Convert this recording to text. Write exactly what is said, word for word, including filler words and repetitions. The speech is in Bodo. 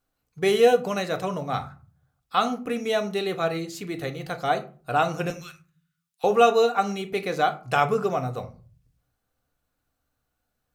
बेयो गनायजाथाव नङा! आं प्रिमियाम देलिभारि सिबिथायनि थाखाय रां होदोंमोन, अब्लाबो आंनि पेकेजआ दाबो गोमाना दं!